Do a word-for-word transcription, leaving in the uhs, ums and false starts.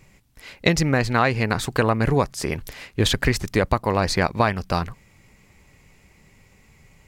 Ensimmäisenä aiheena sukellamme Ruotsiin, jossa kristittyjä pakolaisia vainotaan.